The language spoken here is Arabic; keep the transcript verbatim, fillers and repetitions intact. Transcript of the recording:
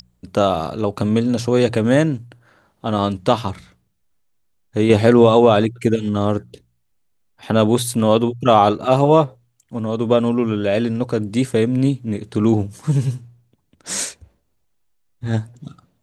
انت لو كملنا شوية كمان انا هنتحر. هي حلوة قوي عليك كده النهاردة. احنا بص نقعدوا بكرة على القهوة، ونقعدوا بقى نقولوا للعيال النكت دي، فاهمني، نقتلوهم.